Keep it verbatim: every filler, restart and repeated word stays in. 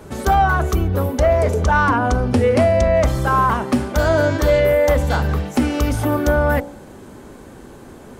Sou assim tão besta, Andressa, Andressa, se isso não é...